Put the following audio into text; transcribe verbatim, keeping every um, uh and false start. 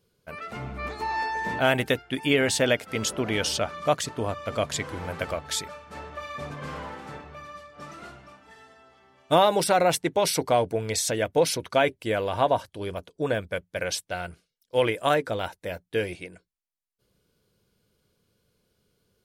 Äänitetty Ear Selectin studiossa kaksituhattakaksikymmentäkaksi. Aamu sarasti possukaupungissa ja possut kaikkialla havahtuivat unenpöpperöstään. Oli aika lähteä töihin.